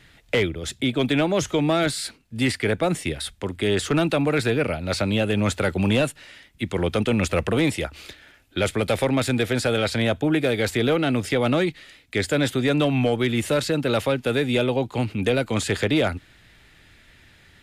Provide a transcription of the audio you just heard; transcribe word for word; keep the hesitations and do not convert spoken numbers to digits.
euros. Y continuamos con más discrepancias, porque suenan tambores de guerra en la sanidad de nuestra comunidad y, por lo tanto, en nuestra provincia. Las plataformas en defensa de la sanidad pública de Castilla y León anunciaban hoy que están estudiando movilizarse ante la falta de diálogo con, de la Consejería.